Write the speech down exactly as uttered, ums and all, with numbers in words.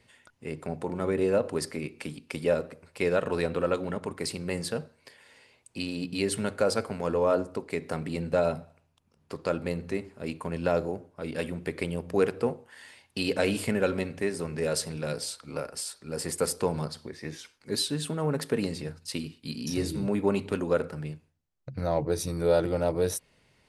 eh, como por una vereda, pues que, que, que ya queda rodeando la laguna porque es inmensa y, y es una casa como a lo alto que también da totalmente ahí con el lago, hay, hay un pequeño puerto y ahí generalmente es donde hacen las, las, las estas tomas, pues es, es, es una buena experiencia, sí, y, y es Sí, muy bonito el lugar también. no, pues sin duda alguna, pues.